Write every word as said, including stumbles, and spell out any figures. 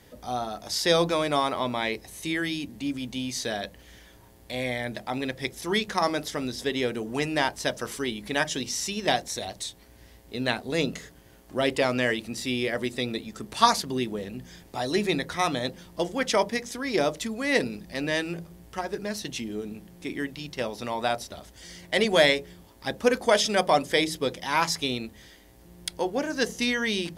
uh, a sale going on on my Theory D V D set, and I'm going to pick three comments from this video to win that set for free. You can actually see that set in that link right down there. You can see everything that you could possibly win by leaving a comment, of which I'll pick three of to win, and then private message you and get your details and all that stuff. Anyway, I put a question up on Facebook asking, oh, what are the Theory